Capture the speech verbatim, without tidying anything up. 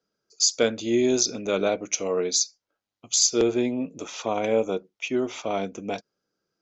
spent years in their laboratories observing the fire that purified the metal.